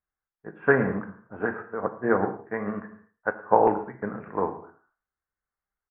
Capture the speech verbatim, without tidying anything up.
It seemed as if the old king had called beginners low.